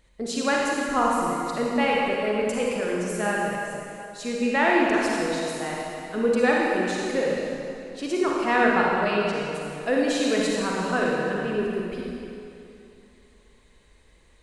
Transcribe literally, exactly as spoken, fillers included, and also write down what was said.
and she went to the parsonage and begged that they would take her into service. She would be very industrious, she said, and would do everything she could. She did not care about the wages, only she wished to have a home and be with good people.